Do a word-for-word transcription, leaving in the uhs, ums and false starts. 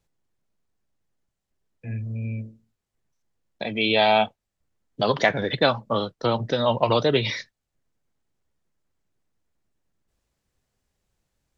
Ừm, tại vì à, nó cũng chả cần giải thích đâu. Ừ, thôi ông ông, ông nói tiếp đi.